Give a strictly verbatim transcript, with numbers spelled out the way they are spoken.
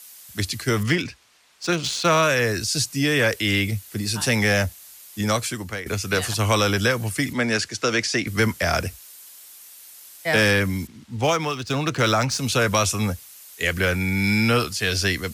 hvis de kører vildt, så, så, øh, så stiger jeg ikke. Fordi så Nej. tænker jeg, de er nok psykopater, så derfor ja. så holder jeg lidt lav profil, men jeg skal stadigvæk se, hvem er det. Ja. Øhm, hvorimod, hvis der er nogen, der kører langsomt, så er jeg bare sådan, jeg bliver nødt til at se, hvem